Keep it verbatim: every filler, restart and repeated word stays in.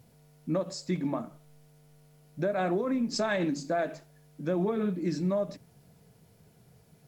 not stigma. There are warning signs that the world is not